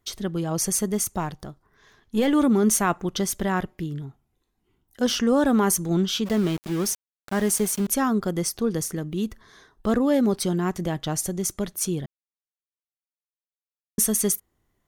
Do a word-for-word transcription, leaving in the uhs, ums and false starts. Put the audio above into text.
și trebuiau să se despartă, el urmând să apuce spre Arpino. Își luă rămas bun și Demetrius, care se simțea încă destul de slăbit, păru emoționat de această despărțire. Însă se